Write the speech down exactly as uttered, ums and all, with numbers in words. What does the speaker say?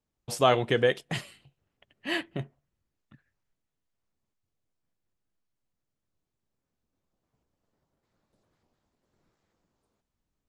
considère au Québec.